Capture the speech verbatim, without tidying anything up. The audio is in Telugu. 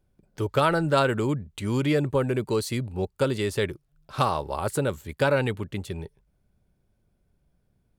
దుకాణందారుడు డ్యూరియన్ పండుని కోసి ముక్కలు చేసాడు, ఆ వాసన వికారాన్ని పుట్టించింది.